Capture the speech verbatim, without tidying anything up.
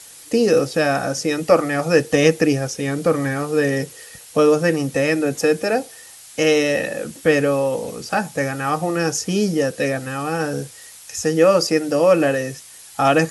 Sí, o sea, hacían torneos de Tetris, hacían torneos de juegos de Nintendo, etcétera. Eh, pero, ¿sabes? Te ganabas una silla, te ganabas, qué sé yo, cien dólares. Ahora es